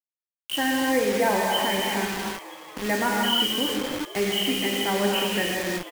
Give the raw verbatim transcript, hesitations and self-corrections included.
Savory Yao Cai Tang, lemak seafood, and sweet and sour chicken.